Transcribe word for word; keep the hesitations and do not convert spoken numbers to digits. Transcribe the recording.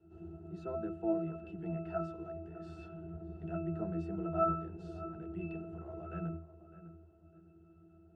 He saw the folly of keeping a castle like this. It had become a symbol of arrogance and a beacon for all our enemies.